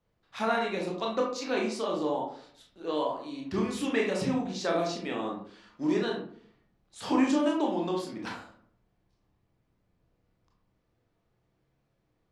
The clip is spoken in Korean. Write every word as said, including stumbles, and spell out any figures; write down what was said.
하나님께서 건덕지가 있어서 어, 이 등수 매겨 세우기 시작하시면 우리는 서류 전형도 못 넘습니다.